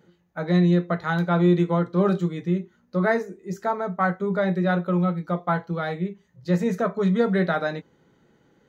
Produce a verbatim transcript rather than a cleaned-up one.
Again ये पठान का भी रिकॉर्ड तोड़ चुकी थी। तो गाइज इसका मैं पार्ट टू का इंतजार करूंगा कि कब पार्ट टू आएगी। जैसे इसका कुछ भी अपडेट आता नहीं